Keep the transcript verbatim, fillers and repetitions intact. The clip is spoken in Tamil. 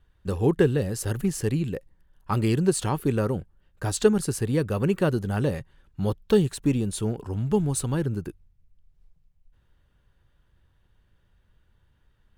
இந்த ஹோட்டல்ல சர்வீஸ் சரியில்ல, அங்க இருந்த ஸ்டாஃப் எல்லாரும் கஸ்டமர்ஸ சரியா கவனிக்காததுனால மொத்த எக்ஸ்பீரியன்ஸும் ரொம்ப மோசமா இருந்தது.